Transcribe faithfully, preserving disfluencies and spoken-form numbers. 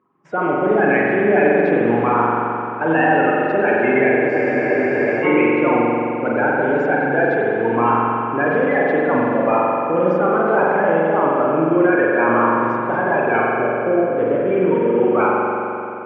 Samun kuɗi a Najeriya ita ce noma. Allah ya albarkaci Najeriya da ƙasa mai kyau wanda hakan ya sa ta dace da noma. Najeriya ce kan gaba wurin samar da kayayyakin amfanin gona da dama da suka hada da koko da dabino da roba.